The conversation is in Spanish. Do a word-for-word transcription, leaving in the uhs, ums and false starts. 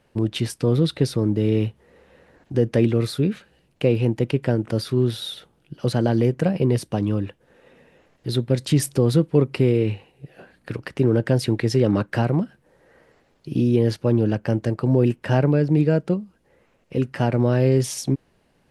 muy chistosos que son de, de Taylor Swift, que hay gente que canta sus, o sea, la letra en español. Es súper chistoso porque creo que tiene una canción que se llama Karma y en español la cantan como el karma es mi gato, el karma es